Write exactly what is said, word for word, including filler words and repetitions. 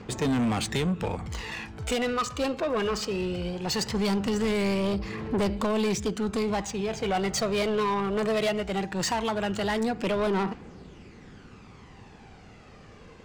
¿Tienen más tiempo? Tienen más tiempo, bueno, si los estudiantes de, de cole, instituto y bachiller, si lo han hecho bien, no, no deberían de tener que usarla durante el año, pero bueno,